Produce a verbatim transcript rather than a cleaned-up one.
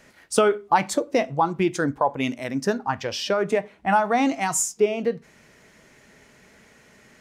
So I took that one bedroom property in Addington I just showed you, and I ran our standard